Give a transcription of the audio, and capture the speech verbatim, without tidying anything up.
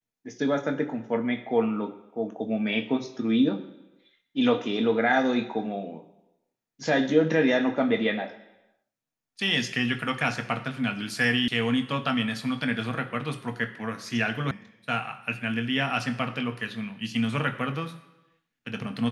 estoy bastante conforme con, lo, con cómo me he construido y lo que he logrado y cómo... O sea, yo en realidad no cambiaría nada. Sí, es que yo creo que hace parte al final del ser y qué bonito también es uno tener esos recuerdos, porque por si algo, lo, o sea, al final del día hacen parte de lo que es uno. Y sin esos recuerdos, pues de pronto no